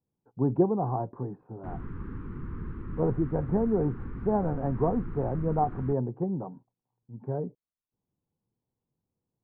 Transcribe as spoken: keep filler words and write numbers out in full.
We're given a high priest for that. But if you continually sin and, and grow sin, you're not going to be in the kingdom. Okay?